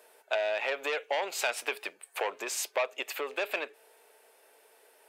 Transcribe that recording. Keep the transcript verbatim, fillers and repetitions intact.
uh, have their own sensitivity for this, but it will definitely